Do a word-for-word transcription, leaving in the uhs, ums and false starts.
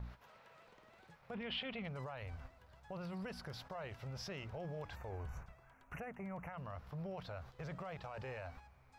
Whether you're shooting in the rain, or there's a risk of spray from the sea or waterfalls, protecting your camera from water is a great idea.